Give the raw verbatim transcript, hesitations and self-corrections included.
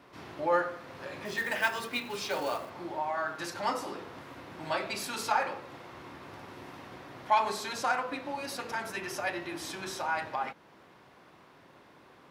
Or, because you're going to have those people show up who are disconsolate, who might be suicidal. The problem with suicidal people is sometimes they decide to do suicide by